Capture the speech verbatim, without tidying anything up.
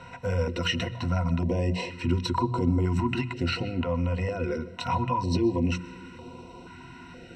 äh, Architekten waren dabei, wie du zu gucken, wo drückt der schon dann real. Haut so, wenn ich